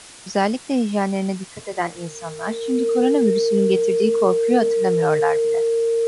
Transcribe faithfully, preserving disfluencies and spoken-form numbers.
Özellikle hijyenlerine dikkat eden insanlar şimdi koronavirüsünün getirdiği korkuyu hatırlamıyorlar bile.